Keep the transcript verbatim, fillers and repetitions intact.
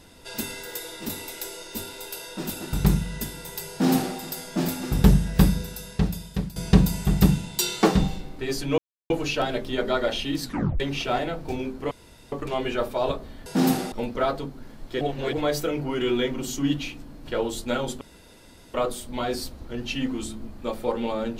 Tem esse novo China aqui, H H X, tem China, como o próprio nome já fala, é um prato que é muito mais tranquilo, ele lembra o Switch, que é os, né, os pratos mais antigos da Fórmula antiga.